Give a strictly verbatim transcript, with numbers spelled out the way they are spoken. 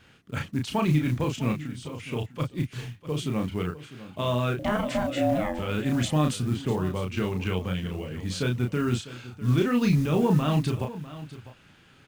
It's funny he didn't post it on Truth Social, but he posted it on Twitter. Uh, Donald Trump Junior Uh, in response to the story about Joe and Jill banging away, he said that there is literally no amount of